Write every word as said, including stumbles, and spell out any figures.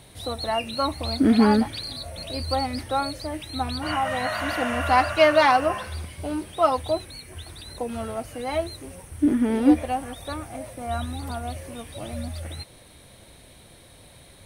otras dos jóvenes. Uh-huh. Y pues entonces vamos a ver si se nos ha quedado un poco como lo hace Daisy. Uh-huh. Y otra razón es que vamos a ver si lo podemos hacer.